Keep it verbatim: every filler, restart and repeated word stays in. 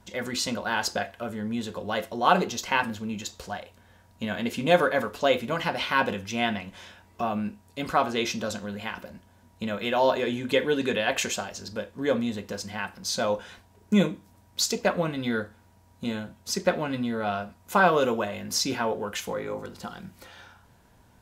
every single aspect of your musical life. A lot of it just happens when you just play, you know, and if you never ever play, if you don't have a habit of jamming, um, improvisation doesn't really happen. You know, it all, you get really good at exercises, but real music doesn't happen. So, you know, stick that one in your, you know, stick that one in your, uh, file it away and see how it works for you over the time.